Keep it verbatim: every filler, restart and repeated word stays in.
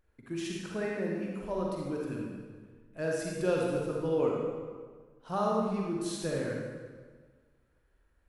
because she claimed an equality with him, as he does with the Lord. How he would stare!